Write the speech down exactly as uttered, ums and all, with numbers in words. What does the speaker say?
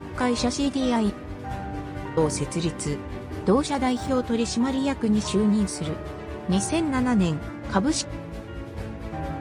会社 シーディーアイ を設立。同社代表取締役に就任する。にせんななねん株式